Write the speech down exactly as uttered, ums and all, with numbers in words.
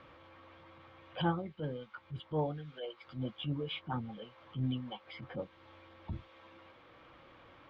Carl Berg was born and raised in a Jewish family in New Mexico.